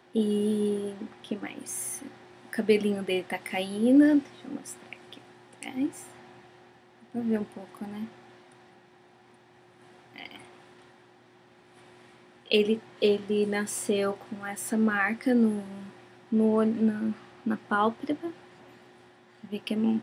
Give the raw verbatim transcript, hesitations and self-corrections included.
E o que mais? O cabelinho dele tá caindo. Deixa eu mostrar aqui atrás. Dá pra ver um pouco, né? É. Ele, ele nasceu com essa marca no, no olho, na, na pálpebra. Vê que é um